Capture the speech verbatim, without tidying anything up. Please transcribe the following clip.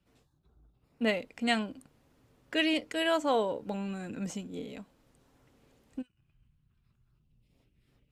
네, 그냥 끓이, 끓여서 먹는 음식이에요.